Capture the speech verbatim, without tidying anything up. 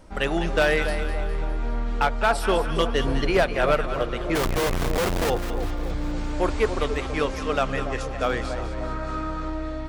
La pregunta es, ¿acaso no tendría que haber protegido todo su cuerpo? ¿Por qué protegió solamente su cabeza?